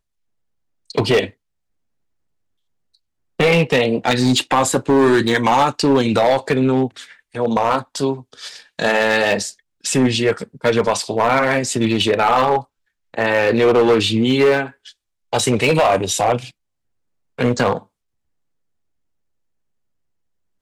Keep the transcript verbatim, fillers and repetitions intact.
O quê? Tem, tem. A gente passa por dermato, endócrino, reumato, é, cirurgia cardiovascular, cirurgia geral, é, neurologia. Assim, tem vários, sabe? Então,